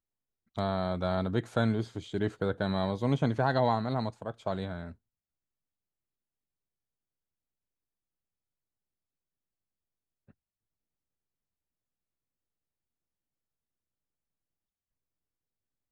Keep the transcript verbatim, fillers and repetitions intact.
آه ده انا بيك فان ليوسف الشريف كده كده، ما اظنش ان في حاجه هو عملها ما اتفرجتش عليها يعني.